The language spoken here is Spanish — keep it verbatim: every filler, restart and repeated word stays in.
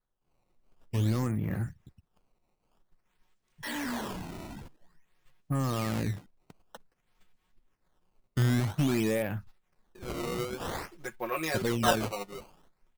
Polonia. Ay. No, no idea. De Polonia. Reino.